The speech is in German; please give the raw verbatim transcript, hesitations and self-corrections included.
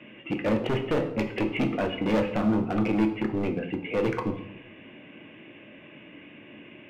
Die älteste, explizit als Lehrsammlung angelegte universitäre Kunst